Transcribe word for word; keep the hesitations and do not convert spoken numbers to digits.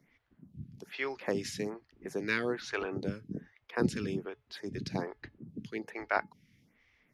The fuel casing is a narrow cylinder cantilevered to the tank, pointing backward.